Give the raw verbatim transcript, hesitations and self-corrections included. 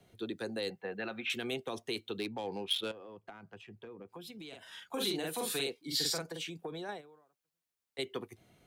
dipendente, dell'avvicinamento al tetto dei bonus ottanta cento euro e così via, così nel forfait i sessantacinquemila euro netto, perché